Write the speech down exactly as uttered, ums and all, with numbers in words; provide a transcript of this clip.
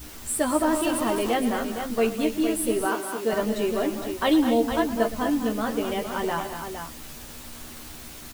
सहभागी झालेल्यांना वैद्यकीय सेवा, गरम जेवण आणि मोफत दफन विमा देण्यात आला।